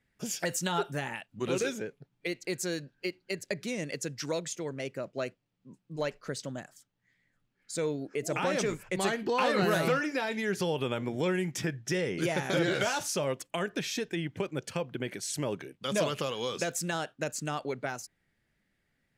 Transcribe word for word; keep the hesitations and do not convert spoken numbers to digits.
It's not that. What, what is, is it? it? It's a it it's again, it's a drugstore makeup like like crystal meth. So it's a bunch of it's mind blown. I'm right. thirty-nine years old and I'm learning today. Yeah, that yes. bath salts aren't the shit that you put in the tub to make it smell good. That's no, what I thought it was. That's not that's not what bath